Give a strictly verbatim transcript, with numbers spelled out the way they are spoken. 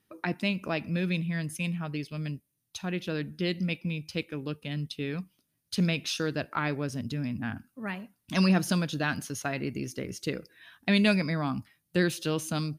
I think, like, moving here and seeing how these women taught each other did make me take a look into to make sure that I wasn't doing that. Right. And we have so much of that in society these days too. I mean, don't get me wrong. There's still some